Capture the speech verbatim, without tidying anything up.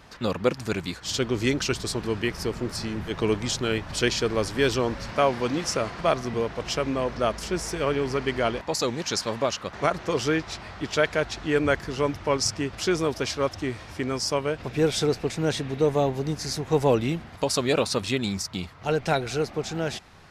Norbert Wyrwich. Z czego większość to są te obiekty o funkcji ekologicznej, przejścia dla zwierząt. Ta obwodnica bardzo była potrzebna od lat. Wszyscy o nią zabiegali. Poseł Mieczysław Baszko. Warto żyć i czekać i jednak rząd polski przyznał te środki finansowe. Po pierwsze rozpoczyna się budowa obwodnicy Suchowoli. Poseł Jarosław Zieliński. Ale także rozpoczyna się